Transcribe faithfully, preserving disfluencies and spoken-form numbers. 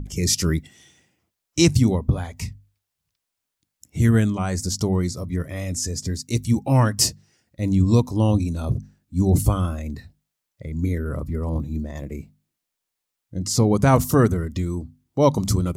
history. If you are Black, herein lies the stories of your ancestors. If you aren't, and you look long enough, you will find a mirror of your own humanity. And so without further ado, welcome to another